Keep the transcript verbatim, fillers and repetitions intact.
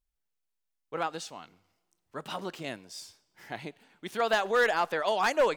What about this one? Republicans, right? We throw that word out there. Oh, I know